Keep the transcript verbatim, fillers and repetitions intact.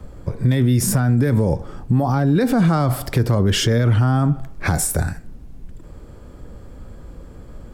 نویسنده و مؤلف هفت کتاب شعر هم هستند.